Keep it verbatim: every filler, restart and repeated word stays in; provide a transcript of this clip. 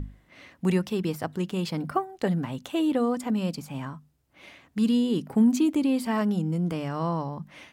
무료 케이비에스 애플리케이션 콩 또는 마이케이로 참여해 주세요. 미리 공지드릴 사항이 있는데요.